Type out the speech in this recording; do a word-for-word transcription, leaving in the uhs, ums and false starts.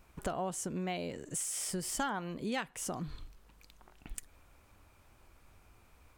oss med Susanne Jackson.